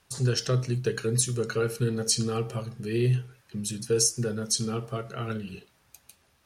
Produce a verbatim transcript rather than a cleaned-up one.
Im Osten der Stadt liegt der grenzübergreifende Nationalpark Weh, im Südwesten der Nationalpark Arli.